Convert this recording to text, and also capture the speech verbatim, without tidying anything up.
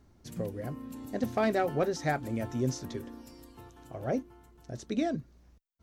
this program and to find out what is happening at the Institute. All right, let's begin.